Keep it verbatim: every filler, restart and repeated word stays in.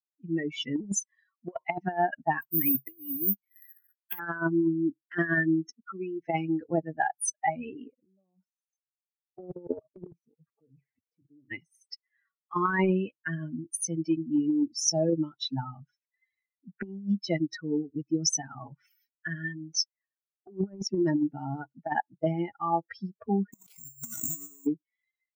emotions, whatever that may be, um, and grieving, whether that's a loss or any sort of grief, to be honest. I am sending you so much love. Be gentle with yourself and always remember that there are people who care about you